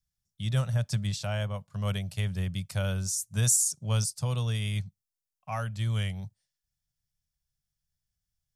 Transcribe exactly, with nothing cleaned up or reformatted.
you don't have to be shy about promoting Cave Day, because this was totally our doing.